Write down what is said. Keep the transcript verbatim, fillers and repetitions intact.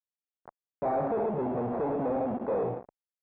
I hope we can take more people.